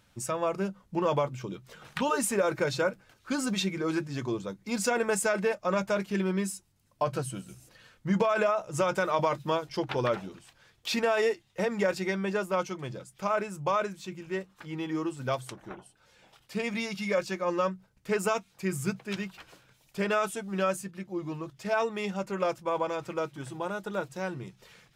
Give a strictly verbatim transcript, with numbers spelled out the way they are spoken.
insan vardı. Bunu abartmış oluyor. Dolayısıyla arkadaşlar hızlı bir şekilde özetleyecek olursak. İrsali meselede anahtar kelimemiz atasözü. Mübalağa zaten abartma, çok kolay diyoruz. Kinaye hem gerçek hem mecaz, daha çok mecaz. Tariz bariz bir şekilde iğneliyoruz, laf sokuyoruz. Tevriye iki gerçek anlam. Tezat, tezıt dedik. Tenasüp, münasiplik, uygunluk. Tell me, hatırlatma, bana hatırlat diyorsun. Bana hatırlat, tell me.